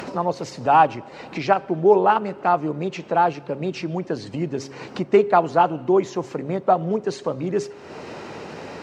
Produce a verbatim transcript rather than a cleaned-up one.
na nossa cidade, que já tomou lamentavelmente, tragicamente muitas vidas, que tem causado dor e sofrimento a muitas famílias,